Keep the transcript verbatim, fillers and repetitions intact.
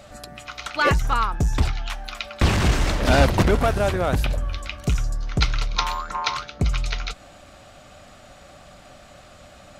Flash bomb. É, comeu quadrado, eu acho.